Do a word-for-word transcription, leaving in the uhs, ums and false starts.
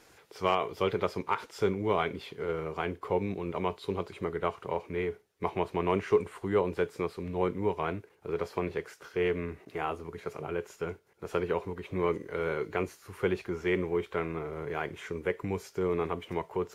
Zwar sollte das um achtzehn Uhr eigentlich äh, reinkommen und Amazon hat sich mal gedacht, ach nee, machen wir es mal neun Stunden früher und setzen das um neun Uhr rein. Also das fand ich extrem, ja, also wirklich das allerletzte. Das hatte ich auch wirklich nur äh, ganz zufällig gesehen, wo ich dann äh, ja eigentlich schon weg musste und dann habe ich nochmal kurz